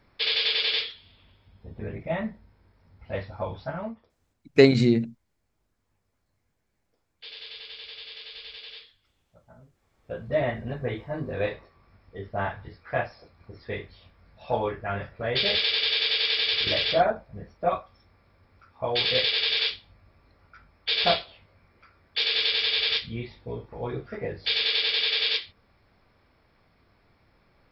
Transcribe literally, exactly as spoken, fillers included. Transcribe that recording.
Do it again. Plays the whole sound. Entendi. But then another way you can do it is that just press the switch, hold it down, it plays it, let go and it stops, hold it, touch. Useful for all your triggers.